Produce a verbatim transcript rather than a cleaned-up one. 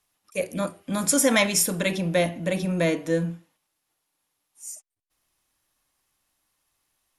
Che no- non so se hai mai visto Breaking Ba- Breaking Bad.